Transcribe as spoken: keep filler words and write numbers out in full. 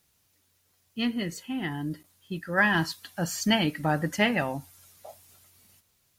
In his hand he grasped a snake by the tail.